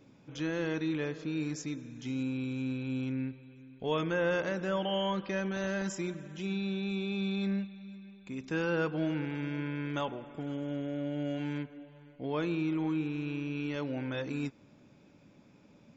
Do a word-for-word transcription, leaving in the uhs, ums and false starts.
الفجار لفي سجين وما أدراك ما سجين كتاب مرقوم ويل يومئذ